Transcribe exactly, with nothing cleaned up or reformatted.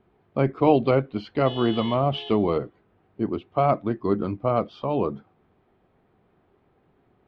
They called that discovery the masterwork. It was part liquid and part solid.